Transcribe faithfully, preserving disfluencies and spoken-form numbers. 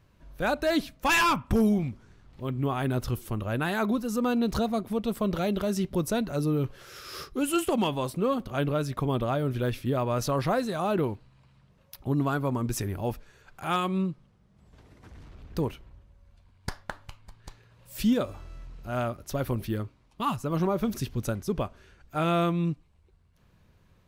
Fertig! Feuer! Boom! Und nur einer trifft von drei. Naja, gut, ist immer eine Trefferquote von dreiunddreißig Prozent. Also, es ist doch mal was, ne? dreiunddreißig Komma drei und vielleicht vier, aber ist doch scheiße, Aldo. Runden wir einfach mal ein bisschen hier auf. Ähm, tot. Vier. Äh, zwei von vier. Ah, sind wir schon mal fünfzig Prozent. Super. Ähm,